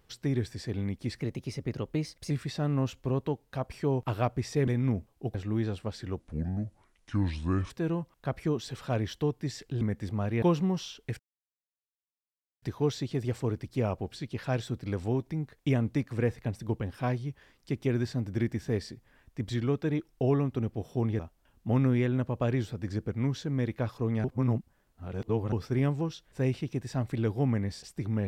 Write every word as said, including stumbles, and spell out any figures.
υποστήρες της Ελληνικής Κριτικής Επιτροπής ψήφισαν ως πρώτο κάποιο «Αγάπησέ μενού» ο Λουίζας Βασιλοπούλου και ως δεύτερο κάποιο «Σε ευχαριστώ» της με της Μαρία. Κόσμος ευτυχώς είχε διαφορετική άποψη και χάρη στο τηλεβότινγκ οι Αντίκ βρέθηκαν στην Κοπενχάγη και κέρδισαν την τρίτη θέση, την ψηλότερη όλων των εποχών για. Μόνο η Έλληνα Παπαρίζου θα την ξεπερνούσε μερικά χρόνια. Ο θρίαμβος θα είχε και τις αμφιλεγόμενες στιγμές